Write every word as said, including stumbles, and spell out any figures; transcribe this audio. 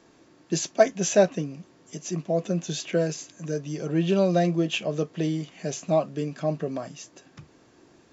despite the setting it's important to stress that the original language of the play has not been compromised